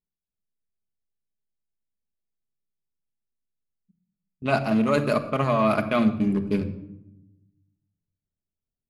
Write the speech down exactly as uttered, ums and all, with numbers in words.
لا انا دلوقتي اكترها اكاونتنج وكده.